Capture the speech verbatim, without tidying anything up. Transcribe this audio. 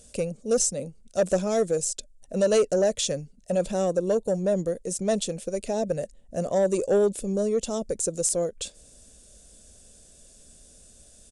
listening of the harvest and the late election, and of how the local member is mentioned for the cabinet, and all the old familiar topics of the sort.